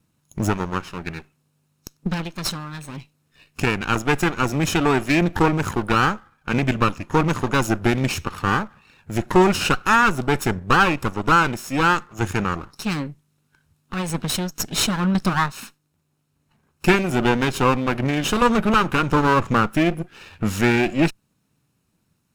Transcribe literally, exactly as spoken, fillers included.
זה ממש מגניב. בא לי את השעון הזה. כן, אז בעצם, אז מי שלא הבין, כל מחוגה, אני בלבלתי, כל מחוגה זה בן משפחה, וכל שעה זה בעצם בית, עבודה, נסיעה וכן הלאה. כן. אוי, זה פשוט שעון מטורף. כן, זה באמת שעון מגניב. שלום לכולם, כאן תומר מהעתיד, ויש